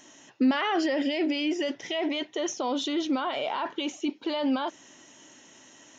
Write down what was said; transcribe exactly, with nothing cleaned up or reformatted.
Marge révise très vite son jugement et apprécie pleinement